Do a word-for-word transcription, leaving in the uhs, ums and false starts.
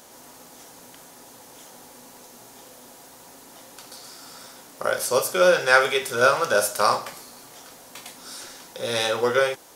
Alright, so let's go ahead and navigate to that on the desktop. And we're going